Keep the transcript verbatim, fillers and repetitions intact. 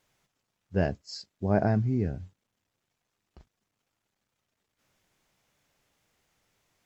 That's why I'm here.